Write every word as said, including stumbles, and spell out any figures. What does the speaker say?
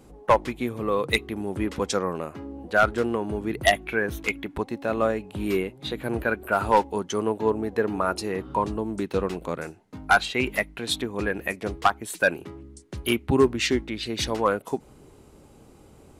টপিকই হলো একটি মুভির প্রচারণা, যার জন্য মুভির অ্যাক্ট্রেস একটি পতিতালয়ে গিয়ে সেখানকার গ্রাহক ও যৌনকর্মীদের মাঝে কন্ডোম বিতরণ করেন। আর সেই অ্যাক্ট্রেসটি হলেন একজন পাকিস্তানি। এই পুরো বিষয়টি সেই সময় খুব